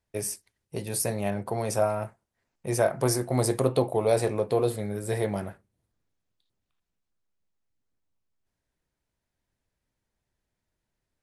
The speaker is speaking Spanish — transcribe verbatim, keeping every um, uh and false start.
Entonces, ellos tenían como esa, esa, pues como ese protocolo de hacerlo todos los fines de semana.